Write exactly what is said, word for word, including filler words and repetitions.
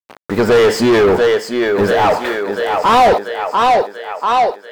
Because A S U, A S U is out. Is out. Out. Out. Out.